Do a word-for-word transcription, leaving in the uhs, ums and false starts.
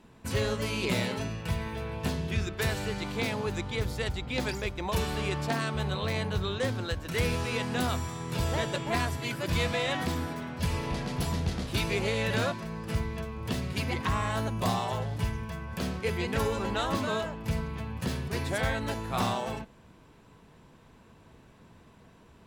Till the end. Do the best that you can with the gifts that you're given. Make the most of your time in the land of the living. Let today be enough. Let the past be forgiven. Keep your head up. Keep your eye on the ball. If you know the number, return the call.